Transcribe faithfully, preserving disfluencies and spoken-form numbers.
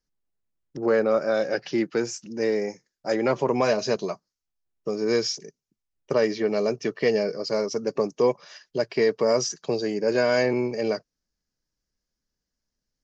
Bueno, a- aquí pues de, hay una forma de hacerla. Entonces es tradicional antioqueña, o sea, de pronto la que puedas conseguir allá en, en la